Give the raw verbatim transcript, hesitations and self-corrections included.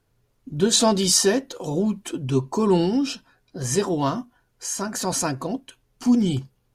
deux cent dix-sept route de Collonges, zéro un, cinq cent cinquante Pougny